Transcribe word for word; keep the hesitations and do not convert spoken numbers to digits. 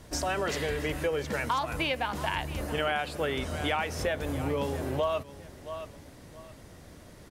Slammer is going to be Billy's Grand Slam. I'll see about that. You know, Ashley, the I seven you will love.